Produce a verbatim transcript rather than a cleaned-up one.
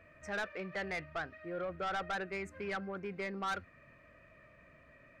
झड़प इंटरनेट बंद, यूरोप दौरा पर गए पीएम मोदी डेनमार्क।